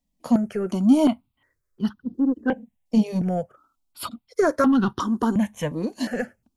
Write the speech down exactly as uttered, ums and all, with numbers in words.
環境でね、やっていけるかっていう、もう、そっちで頭がパンパンなっちゃう。